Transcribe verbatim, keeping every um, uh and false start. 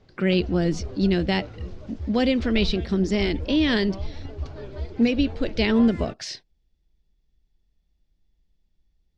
great was, you know, that what information comes in, and maybe put down the books.